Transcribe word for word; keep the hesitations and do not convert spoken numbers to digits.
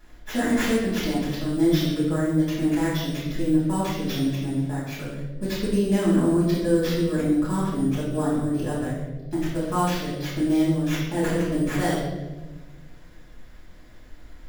Certain circumstances were mentioned regarding the transactions between the Fosters and its manufacturer, which could be known only to those who were in the confidence of one or the other, and to the Fosters the man was, as has been said,